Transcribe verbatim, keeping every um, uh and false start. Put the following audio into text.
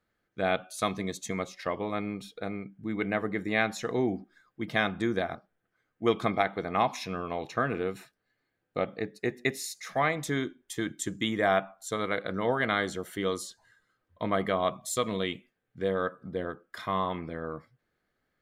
that something is too much trouble, and and we would never give the answer, oh, we can't do that. We'll come back with an option or an alternative. But it, it it's trying to to to be that, so that an organizer feels, oh my God, suddenly they're they're calm, they're